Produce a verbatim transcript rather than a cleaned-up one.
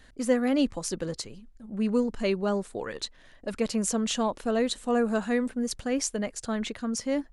Is there any possibility, we will pay well for it, of getting some sharp fellow to follow her home from this place the next time she comes here?